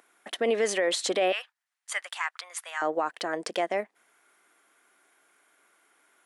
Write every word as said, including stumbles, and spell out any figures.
Not many visitors today, said the captain as they all walked on together.